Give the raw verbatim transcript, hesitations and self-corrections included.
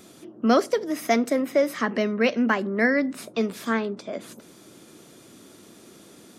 Most of the sentences have been written by nerds and scientists.